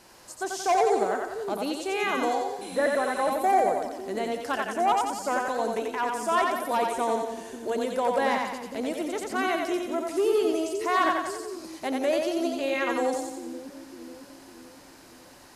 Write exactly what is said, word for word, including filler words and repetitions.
the shoulder of each animal, they're going to go forward. And then you cut across the circle and be outside the flight zone when you go back. And you can just kind of keep repeating these patterns and making the animals